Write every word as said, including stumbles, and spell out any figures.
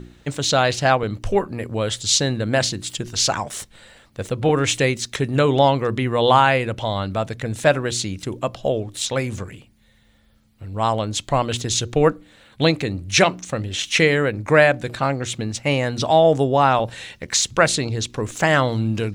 emphasized how important it was to send a message to the South that the border states could no longer be relied upon by the Confederacy to uphold slavery. When Rollins promised his support, Lincoln jumped from his chair and grabbed the congressman's hands, all the while expressing his profound